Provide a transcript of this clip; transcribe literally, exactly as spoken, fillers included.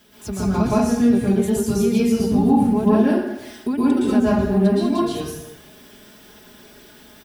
zum Apostel für Christus Jesus berufen wurde, und unser Bruder Timotheus.